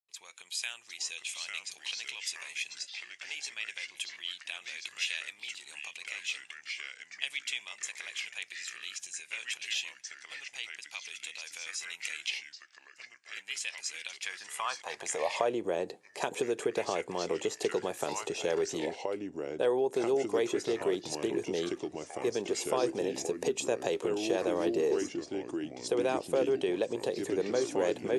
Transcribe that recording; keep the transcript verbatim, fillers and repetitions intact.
To welcome sound research findings or clinical observations, and these are made available to read, download and share immediately on publication. Every two months a collection of papers is released as a virtual issue, and the papers published are diverse and engaging. In this episode I've chosen five papers that were highly read, captured the Twitter hive mind or just tickled my fancy to share with you. Their authors all graciously agreed to speak with me, given just five minutes to pitch their paper and share their ideas. So without further ado, let me take you through the most read, most